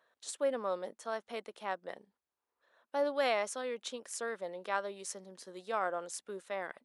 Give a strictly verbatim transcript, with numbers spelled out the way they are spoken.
Just wait a moment till I've paid the cabman. By the way, I saw your chink servant and gather you sent him to the yard on a spoof errand.